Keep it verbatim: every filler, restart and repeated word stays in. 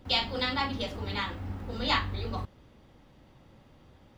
แกกูนั่งได้ บี ที เอส กูไม่นั่งกูไม่อยากไปยุ่งกับ